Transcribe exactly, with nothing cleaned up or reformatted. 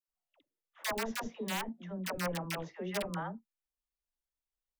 Fou assassinat juntament amb el seu germà